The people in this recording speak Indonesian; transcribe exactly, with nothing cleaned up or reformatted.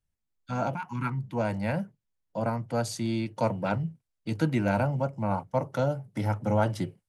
eh, apa orang tuanya, orang tua si korban itu dilarang buat melapor ke pihak berwajib.